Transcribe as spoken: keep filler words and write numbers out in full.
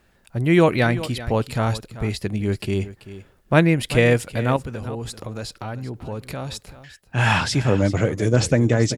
a New York Yankees podcast based in the U K. My name's Kev, and I'll be the host of this annual podcast. Ah, I'll see if I remember how to do this thing, guys.